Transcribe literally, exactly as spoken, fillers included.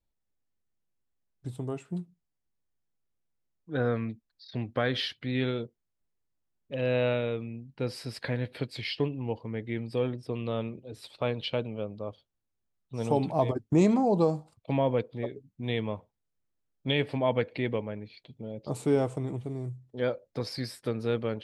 Wie zum Beispiel? Ähm, zum Beispiel, ähm, dass es keine vierzig-Stunden-Woche mehr geben soll, sondern es frei entscheiden werden darf von den Vom Unternehmen. Arbeitnehmer oder? Vom Arbeitnehmer. Nee, vom Arbeitgeber meine ich, tut mir leid. Achso, ja, von den Unternehmen. Ja, dass sie es dann selber